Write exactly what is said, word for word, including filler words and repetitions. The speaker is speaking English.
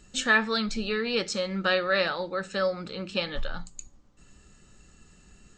Traveling to Yuriatin by rail were filmed in Canada.